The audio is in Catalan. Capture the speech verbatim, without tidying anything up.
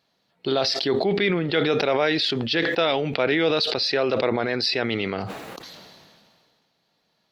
Les qui ocupin un lloc de treball subjecte a un període especial de permanència mínima.